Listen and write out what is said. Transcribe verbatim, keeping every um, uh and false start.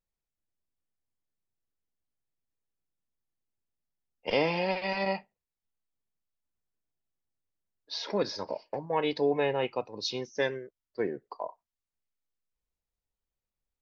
ええー、すごいです。なんか、あんまり透明なイカってほど新鮮というか。